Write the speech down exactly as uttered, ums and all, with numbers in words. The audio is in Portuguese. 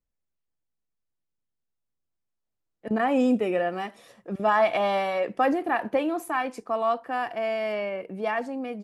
Na íntegra, né? Vai, é, pode entrar. Tem o site, coloca é, Viagem